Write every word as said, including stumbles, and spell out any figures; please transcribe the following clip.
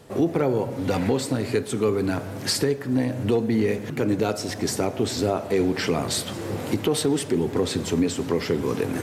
Upravo da Bosna i Hercegovina stekne, dobije kandidacijski status za E U članstvo. I to se uspjelo u prosincu mjesecu prošle godine.